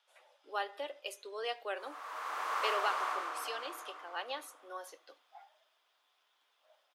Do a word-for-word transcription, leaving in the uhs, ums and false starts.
Walter estuvo de acuerdo, pero bajo condiciones que Cabañas no aceptó.